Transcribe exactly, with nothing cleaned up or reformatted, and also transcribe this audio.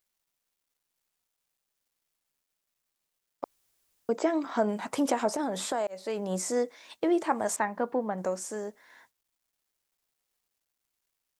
我这样很听起来好像很帅耶，所以你是因为他们三个部门都是